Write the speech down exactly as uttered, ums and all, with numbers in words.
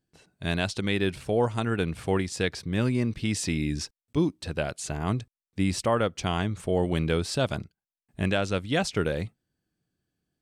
An estimated four hundred forty-six million P Cs boot to that sound, the startup chime for Windows seven. And as of yesterday,